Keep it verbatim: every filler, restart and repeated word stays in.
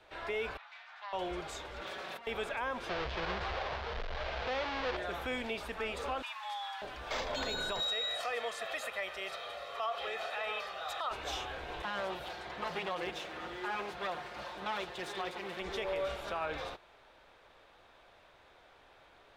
big, bold flavours and portions. Then yeah. the food needs to be slightly more exotic, slightly more sophisticated, but with a touch of knobby knowledge, and well, like just like anything chicken. So.